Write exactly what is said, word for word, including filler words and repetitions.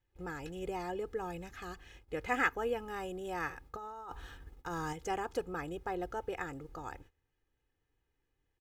หมายนี้แล้วเรียบร้อยนะคะเดี๋ยวถ้าหากว่ายังไงเนี่ยก็จะรับจดหมายนี้ไปแล้วก็ไปอ่านดูก่อน